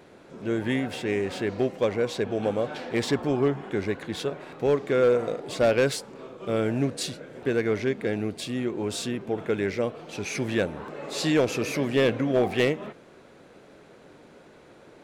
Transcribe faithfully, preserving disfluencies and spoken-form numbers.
De vivre ces, ces beaux projets, ces beaux moments. Et c'est pour eux que j'écris ça, pour que ça reste un outil pédagogique, un outil aussi pour que les gens se souviennent. Si on se souvient d'où on vient,